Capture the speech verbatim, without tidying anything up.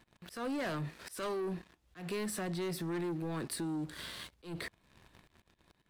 so yeah, so I guess I just really want to encourage